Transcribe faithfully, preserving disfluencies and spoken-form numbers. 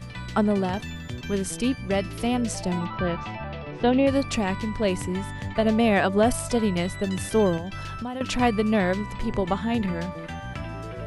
On the left were the steep red sandstone cliffs, so near the track in places that a mare of less steadiness than the sorrel might have tried the nerve of the people behind her.